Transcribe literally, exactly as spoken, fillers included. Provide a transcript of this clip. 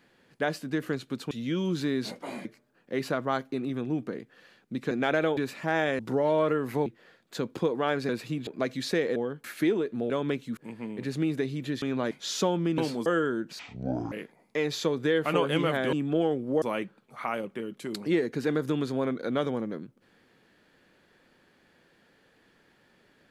That's the difference between uses like A$AP Rocky and even Lupe. Because now that I don't just had broader vote to put rhymes as he, like you said, or feel it more. It don't make you, mm-hmm. it just means that he just mean like so many words. Right. And so therefore I know he M F had Doom more words. Like high up there too. Yeah, because M F Doom is one of, another one of them.